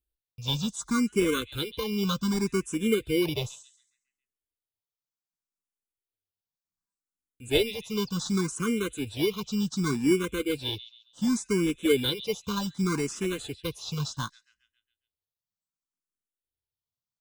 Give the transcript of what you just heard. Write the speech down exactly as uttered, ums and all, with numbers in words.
事実関係は簡単にまとめると次の通りです。前日の年のさんがつじゅうはちにちの夕方ごじ、ヒューストン駅をマンチェスター行きの列車が出発しました。